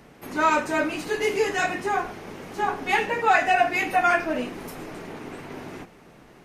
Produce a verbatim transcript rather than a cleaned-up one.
চ চ মিষ্টি দিদিও যাবে, চ চ বেলটা কই, দাঁড়া বেলটা বার করি।